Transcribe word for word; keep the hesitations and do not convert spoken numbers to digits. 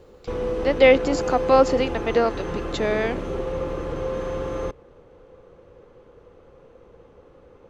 Then there's this couple sitting in the middle of the picture.